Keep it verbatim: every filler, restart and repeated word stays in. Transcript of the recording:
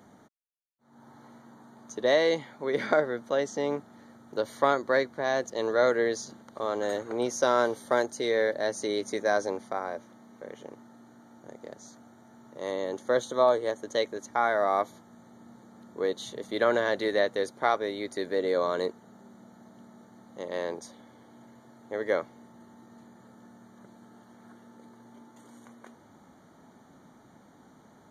Today we are replacing the front brake pads and rotors on a Nissan Frontier S E two thousand five version, I guess. And first of all, you have to take the tire off, which, if you don't know how to do that, there's probably a YouTube video on it. And here we go.